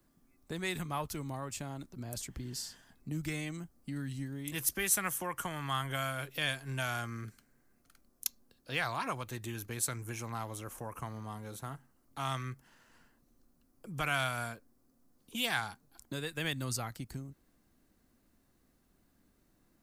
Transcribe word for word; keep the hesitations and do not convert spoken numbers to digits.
They made Hamato Amaro-chan the masterpiece. New game, Yuri Yuri. It's based on a four-koma manga, and um, yeah, a lot of what they do is based on visual novels or four-koma mangas, huh? Um, but uh, yeah. No, they, they made Nozaki-kun.